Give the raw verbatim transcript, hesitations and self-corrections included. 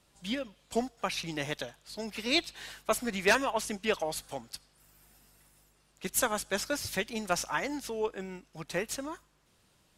Bierpumpmaschine hätte. So ein Gerät, was mir die Wärme aus dem Bier rauspumpt. Gibt es da was Besseres? Fällt Ihnen was ein, so im Hotelzimmer?